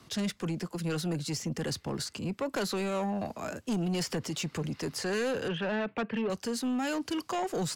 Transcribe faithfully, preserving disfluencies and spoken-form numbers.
część polityków nie rozumie, gdzie jest interes Polski. I pokazują im niestety ci politycy, że patriotyzm mają tylko w ustach.